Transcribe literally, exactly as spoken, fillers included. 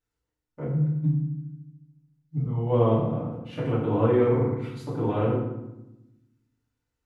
اللي هو شكلك اتغير، شخصيتك اتغيرت.